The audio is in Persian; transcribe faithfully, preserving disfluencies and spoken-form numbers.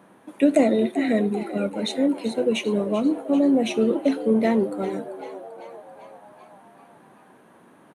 دو دقیقه هم بیکار باشن کتابشونو وا می‌کنن و شروع به خوندن می‌کنن.